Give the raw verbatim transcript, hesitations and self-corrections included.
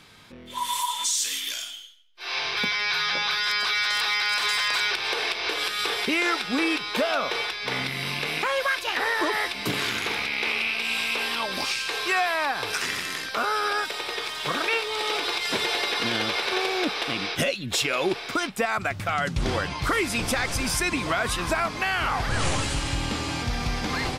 Here we go! Hey, watch it! Yeah! Hey, Joe, put down the cardboard. Crazy Taxi City Rush is out now!